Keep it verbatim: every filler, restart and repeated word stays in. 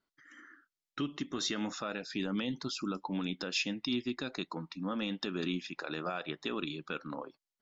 Tutti possiamo fare affidamento sulla comunità scientifica che continuamente verifica le varie teorie per noi.